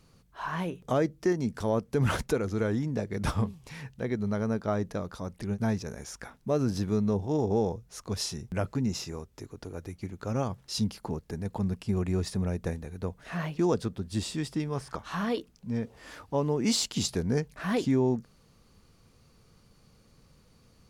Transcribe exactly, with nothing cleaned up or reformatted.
はい、相手に変わってもらったらそれはいいんだけど、うん、だけどなかなか相手は変わってくれないじゃないですか。まず自分の方を少し楽にしようっていうことができるから、新機構ってね、この気を利用してもらいたいんだけど、はい、今日はちょっと実習してみますか。はい、ね、あの意識してね、はい、気を